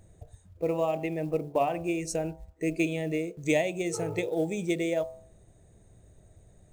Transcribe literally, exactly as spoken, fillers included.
ਪਰਿਵਾਰ ਦੇ ਮੈਂਬਰ ਬਾਹਰ ਗਏ ਸਨ ਅਤੇ ਕਈਆਂ ਦੇ ਵਿਆਹੇ ਗਏ ਸਨ ਅਤੇ ਉਹ ਵੀ ਜਿਹੜੇ ਆ